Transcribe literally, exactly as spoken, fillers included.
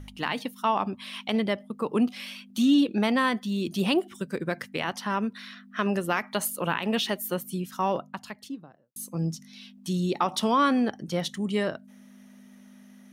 die gleiche Frau am Ende der Brücke. Und die Männer, die die Henkbrücke überquert haben, haben gesagt, dass oder eingeschätzt, dass die Frau attraktiver ist. Und die Autoren der Studie